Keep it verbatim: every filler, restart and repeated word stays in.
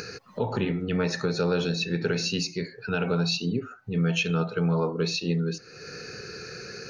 Окрім німецької залежності від російських енергоносіїв, Німеччина отримала в Росії інвестиції